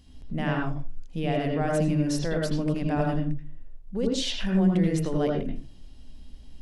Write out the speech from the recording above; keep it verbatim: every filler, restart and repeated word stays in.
Now, he added, rising in the stirrups and looking about him, which, I wonder, is the lightning?